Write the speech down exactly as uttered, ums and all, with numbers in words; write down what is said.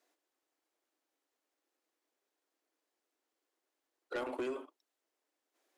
Tranquilo.